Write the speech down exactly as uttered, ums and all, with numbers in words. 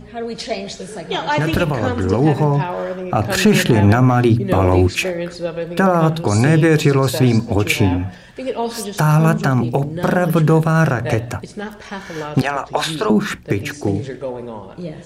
Netrvalo dlouho a přišli na malý palouček. Telátko nevěřilo svým očím. Stála tam opravdová raketa. Měla ostrou špičku